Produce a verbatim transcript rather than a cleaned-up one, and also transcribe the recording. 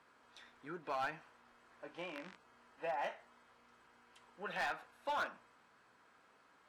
You would buy a game that would have fun.